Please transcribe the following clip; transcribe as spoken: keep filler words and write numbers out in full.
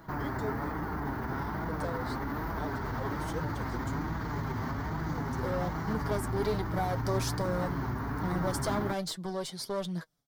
Мы как раз говорили про то, что властям раньше было очень сложно